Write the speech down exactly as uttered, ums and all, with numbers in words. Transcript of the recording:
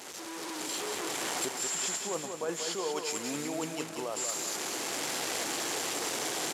Это существо, оно большое очень, у него нет глаз.